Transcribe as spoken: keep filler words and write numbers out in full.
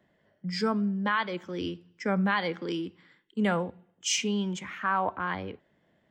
dramatically, dramatically, you know, change how I